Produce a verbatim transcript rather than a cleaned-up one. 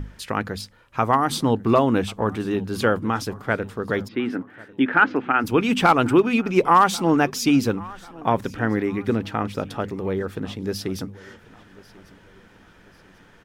strikers. Have Arsenal blown it, or do they deserve massive credit for a great season? Newcastle fans, will you challenge? Will you be the Arsenal next season of the Premier League? You're going to challenge that title the way you're finishing this season.